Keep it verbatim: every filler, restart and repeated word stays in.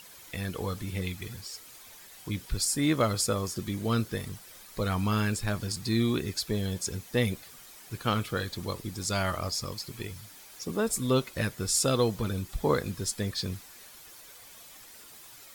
and or behaviors. We perceive ourselves to be one thing, but our minds have us do, experience, and think the contrary to what we desire ourselves to be. So let's look at the subtle but important distinction